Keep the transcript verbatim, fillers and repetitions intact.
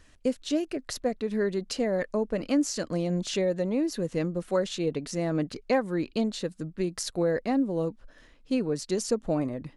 If Jake expected her to tear it open instantly and share the news with him before she had examined every inch of the big square envelope, he was disappointed.